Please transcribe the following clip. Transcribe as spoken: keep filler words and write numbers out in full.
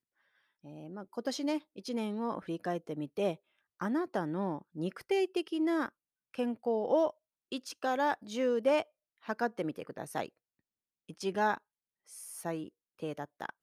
えーまあ、今年ね、いちねんを振り返ってみて、あなたの肉体的な健康をいちからじゅうで測ってみてください。いちが最低だった。